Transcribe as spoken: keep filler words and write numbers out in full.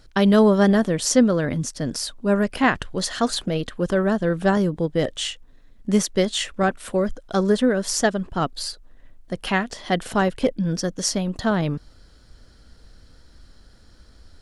I know of another similar instance where a cat was housemate with a rather valuable bitch. This bitch brought forth a litter of seven pups. The cat had five kittens at the same time.